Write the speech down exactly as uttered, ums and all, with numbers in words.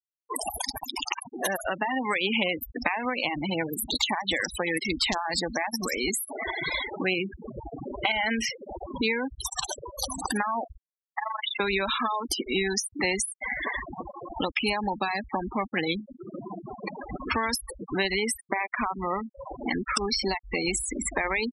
Uh, a battery has the battery, and here is the charger for you to charge your batteries with. And here, now I will show you how to use this Nokia mobile phone properly. First, with this back cover and push like this, it's very